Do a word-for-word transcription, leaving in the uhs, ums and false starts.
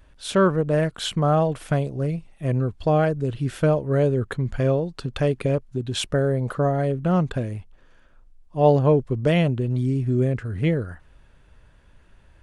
Servadac smiled faintly and replied that he felt rather compelled to take up the despairing cry of Dante, "All hope abandon, ye who enter here."